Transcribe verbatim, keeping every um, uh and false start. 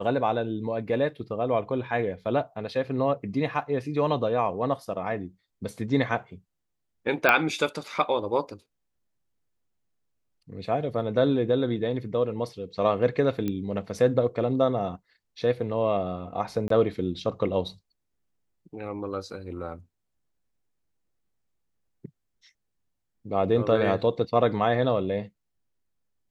تغلب على المؤجلات وتغلب على كل حاجه. فلا، انا شايف ان هو اديني حقي يا سيدي وانا اضيعه وانا اخسر عادي، بس تديني حقي. انت يا عم مش هتعرف تاخد حقه ولا باطل. مش عارف، انا ده اللي ده اللي بيضايقني في الدوري المصري بصراحه. غير كده في المنافسات بقى والكلام ده، انا شايف ان هو احسن دوري في الشرق الاوسط. يا عم الله يسهل يا عم. بعدين طب طيب، ايه؟ هتقعد تتفرج معايا هنا ولا ايه؟